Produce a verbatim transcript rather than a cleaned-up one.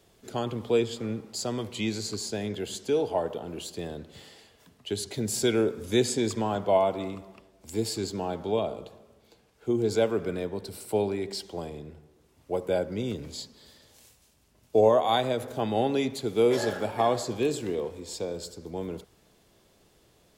contemplation, some of Jesus' sayings are still hard to understand. Just consider, this is my body, this is my blood. Who has ever been able to fully explain what that means? Or, I have come only to those of the house of Israel, he says to the woman of